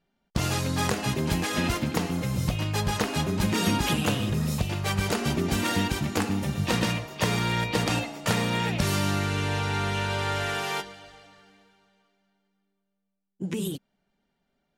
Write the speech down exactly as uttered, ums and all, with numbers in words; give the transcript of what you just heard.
B